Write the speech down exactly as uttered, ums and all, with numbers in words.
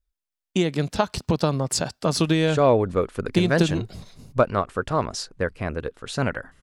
egen takt på ett annat sätt. Alltså det, Shaw would vote for the convention, inte... but not for Thomas, their candidate for senator.